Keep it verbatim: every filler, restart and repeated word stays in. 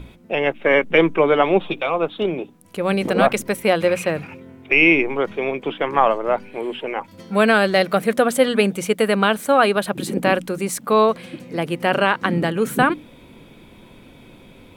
en ese templo de la música, ¿no?, de Sydney. Qué bonito, ¿no? Qué especial debe ser. Sí, hombre, estoy muy entusiasmado, la verdad, muy ilusionado. Bueno, el, el concierto va a ser el veintisiete de marzo, ahí vas a presentar tu disco La Guitarra Andaluza.